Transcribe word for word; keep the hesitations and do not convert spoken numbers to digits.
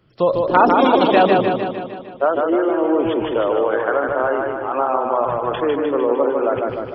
to taas ma taas taas iyadana way sugtaa way xiran tahay macnaha ma qorsheyn looga laakiin